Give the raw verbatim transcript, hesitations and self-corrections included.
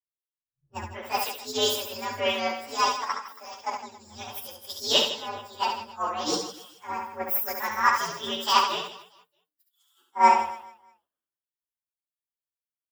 Ja, Professor Peters has a number of P I topics that I thought you'd be interested to hear, uh, if you hadn't already. Uh, what's, what's on option for your chapter? Uh,